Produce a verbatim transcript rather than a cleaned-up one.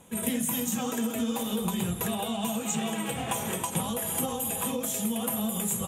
Bizi canını yakacağım. Kalk kalk koşma.